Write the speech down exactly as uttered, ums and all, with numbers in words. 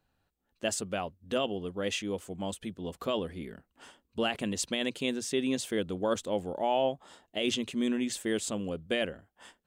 That's about double the ratio for most people of color here. Black and Hispanic Kansas Cityans fared the worst overall. Asian communities fared somewhat better.